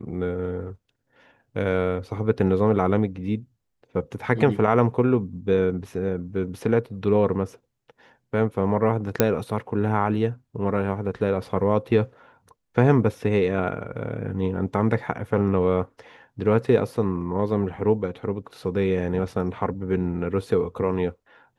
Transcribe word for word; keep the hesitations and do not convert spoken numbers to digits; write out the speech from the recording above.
م- آه، صاحبة النظام العالمي الجديد، فبتتحكم في مم. العالم كله ب- بس- ب- بسلعة الدولار مثلا. فاهم؟ فمرة واحدة تلاقي الأسعار كلها عالية، ومرة واحدة تلاقي الأسعار واطية. فاهم؟ بس هي آه، يعني أنت عندك حق فعلا. هو دلوقتي أصلا معظم الحروب بقت حروب اقتصادية. يعني مثلا الحرب بين روسيا وأوكرانيا،